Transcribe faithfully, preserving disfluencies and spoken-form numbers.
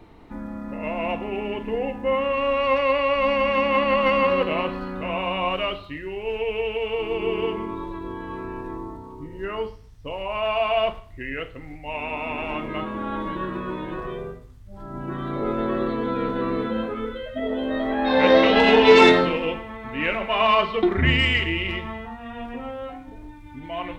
Sobriri, man